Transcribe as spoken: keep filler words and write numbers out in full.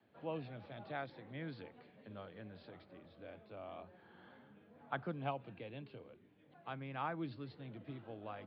explosion of fantastic music in the in the sixties that uh, I couldn't help but get into it. I mean, I was listening to people like